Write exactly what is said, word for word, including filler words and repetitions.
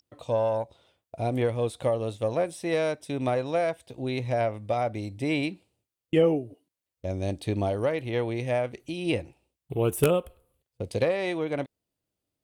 Call. I'm your host, Carlos Valencia. To my left, we have Bobby D. Yo. And then to my right here, we have Ian. What's up? So today we're going to